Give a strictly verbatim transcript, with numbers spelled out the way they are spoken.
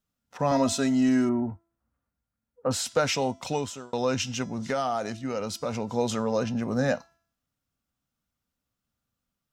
promising you a special, closer relationship with God if you had a special, closer relationship with him.